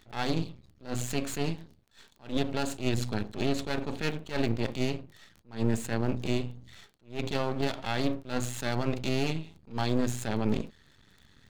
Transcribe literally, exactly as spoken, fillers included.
आई plus six ए और ये plus ए square, तो ए स्क्वायर को फिर क्या लिख दिया ए माइनस सेवन ए, तो ये क्या हो गया आई प्लस सेवन ए माइनस सेवन ए।